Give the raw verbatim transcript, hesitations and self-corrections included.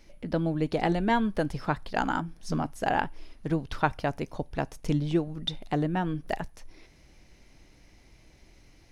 de olika elementen till chakrarna. Som att så här, rotchakrat är kopplat till jordelementet.